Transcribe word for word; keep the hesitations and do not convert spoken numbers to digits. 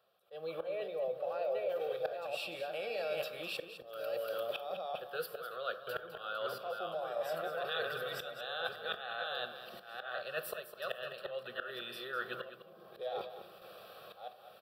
And we ran you a mile before we had to shoot. And we shoot. At this point, we're like two miles. A couple miles. Because we done that. And, and it's like ten, twelve degrees here. Yeah.